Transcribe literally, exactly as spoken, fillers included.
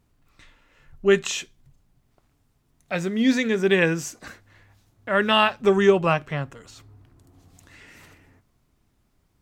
which, as amusing as it is, are not the real Black Panthers.